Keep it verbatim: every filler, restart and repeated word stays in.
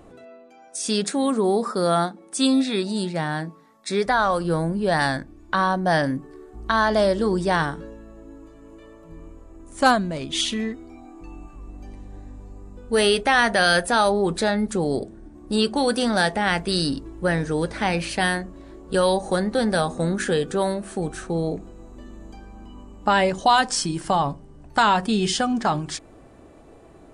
起初如何，今日亦然，直到永远。阿们。阿肋路亚。赞美诗。伟大的造物真主，你固定了大地，稳如泰山，由混沌的洪水中复出。百花齐放，大地生长。